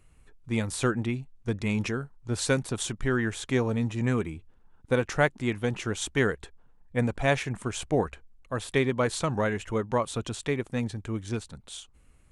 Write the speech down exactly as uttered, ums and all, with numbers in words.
The uncertainty, the danger, the sense of superior skill and ingenuity that attract the adventurous spirit, and the passion for sport are stated by some writers to have brought such a state of things into existence.